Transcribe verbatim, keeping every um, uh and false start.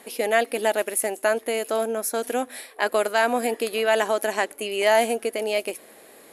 regional, que es la representante de todos nosotros, acordamos en que yo iba a las otras actividades en que tenía que estar.